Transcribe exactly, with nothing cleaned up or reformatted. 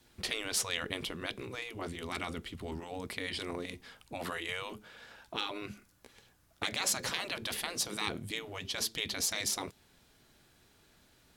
continuously or intermittently, whether you let other people rule occasionally over you. Um, I guess a kind of defense of that view would just be to say something